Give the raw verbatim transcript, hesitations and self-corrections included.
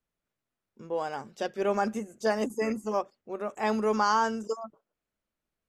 Buona, cioè più romantizzata, cioè nel senso un ro- è un romanzo.